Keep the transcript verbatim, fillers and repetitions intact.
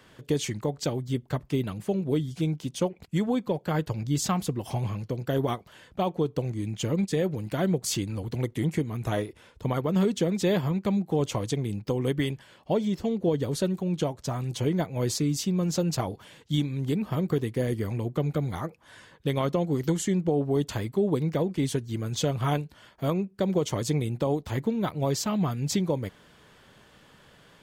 嘅全國就業及技能峰會已經結束，與會各界同意三十六項行動計劃，包括動員長者緩解目前勞動力短缺問題，同埋允許長者喺今個財政年度裏邊可以通過有薪工作賺取額外四千蚊薪酬，而唔影響佢哋嘅養老金金額。另外，當局亦都宣布會提高永久技術移民上限，喺今個財政年度提供額外三萬五千個名